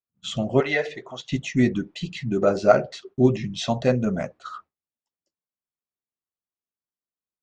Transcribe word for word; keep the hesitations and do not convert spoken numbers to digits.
Son relief est constitué de pics de basalte hauts d'une centaine de mètres.